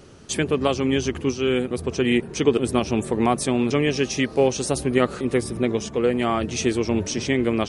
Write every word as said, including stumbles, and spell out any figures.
Święto dla żołnierzy, którzy rozpoczęli przygodę z naszą formacją. Żołnierze ci po szesnastu dniach intensywnego szkolenia dzisiaj złożą przysięgę na